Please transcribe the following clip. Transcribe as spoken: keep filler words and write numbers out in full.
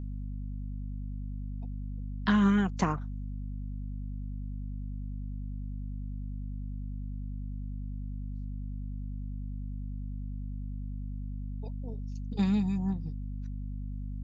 Ah, tá. Hum.